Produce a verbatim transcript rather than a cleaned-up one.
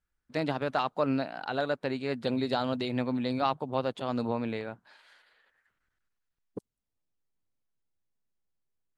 हैं जहाँ पे तो आपको अलग अलग तरीके के जंगली जानवर देखने को मिलेंगे, आपको बहुत अच्छा अनुभव मिलेगा।